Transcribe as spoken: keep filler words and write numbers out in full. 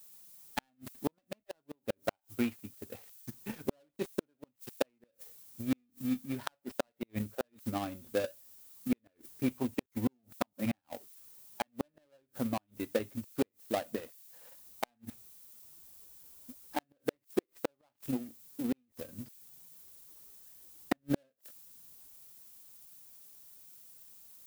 And well, maybe I will go back briefly to this. But I just sort of wanted to say that you, you, you have this idea in closed mind that, you know, people just rule something out. And when they're open-minded, they can switch like this. And, and that they switch for rational reasons. And that